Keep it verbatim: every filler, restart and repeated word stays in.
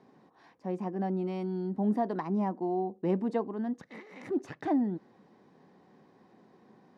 저희 작은 언니는 봉사도 많이 하고 외부적으로는 참 착한